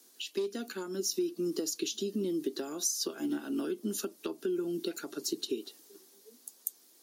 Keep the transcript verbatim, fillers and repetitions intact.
Später kam es wegen des gestiegenen Bedarfs zu einer erneuten Verdoppelung der Kapazität.